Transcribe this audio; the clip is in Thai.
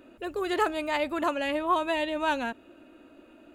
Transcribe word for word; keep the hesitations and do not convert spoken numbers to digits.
แล้วกูจะทำยังไงกูทำอะไรให้พ่อแม่ได้บ้างอะ